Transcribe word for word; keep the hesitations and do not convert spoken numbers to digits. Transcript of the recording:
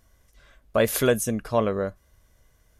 by floods and cholera.